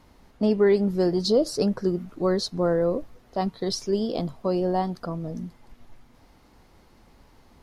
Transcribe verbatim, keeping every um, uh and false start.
Neighbouring villages include Worsbrough, Tankersley and Hoyland Common.